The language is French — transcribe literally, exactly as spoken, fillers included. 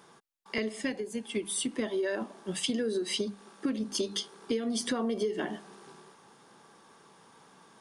Elle fait des études supérieures en philosophie politique et en histoire médiévale.